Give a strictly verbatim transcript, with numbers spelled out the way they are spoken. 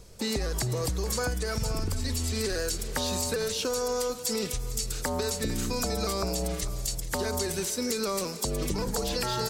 Yet, but to buy them on T T L. She say, shock me, baby, fool me long. Jack, baby, see me long. The bubble shake, shake.